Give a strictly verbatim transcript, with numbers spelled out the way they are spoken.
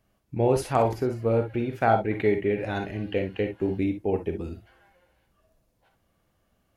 Most houses were prefabricated and intended to be portable.